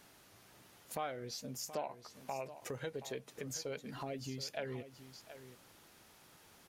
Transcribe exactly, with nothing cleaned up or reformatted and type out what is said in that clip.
Fires and stock are prohibited in certain high-use areas.